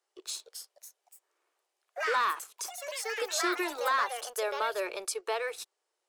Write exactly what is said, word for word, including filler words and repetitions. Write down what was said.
laughed. The children laughed their mother into better